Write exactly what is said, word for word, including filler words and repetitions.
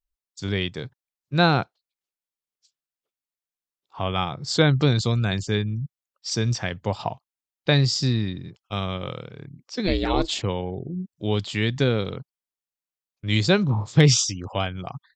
之类的。那好啦，虽然不能说男生身材不好，但是呃，这个要求我觉得女生不会喜欢啦。